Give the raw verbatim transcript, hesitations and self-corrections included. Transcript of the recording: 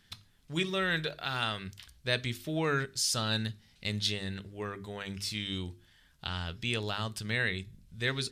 we learned um, that before Sun and Jin were going to uh, be allowed to marry, there was